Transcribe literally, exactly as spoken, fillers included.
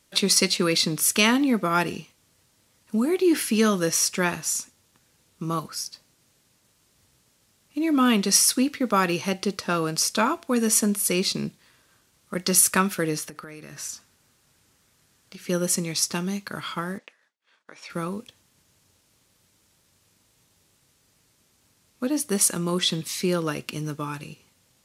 your situation, scan your body. Where do you feel this stress most? In your mind, just sweep your body head to toe and stop where the sensation or discomfort is the greatest. Do you feel this in your stomach or heart or throat? What does this emotion feel like in the body?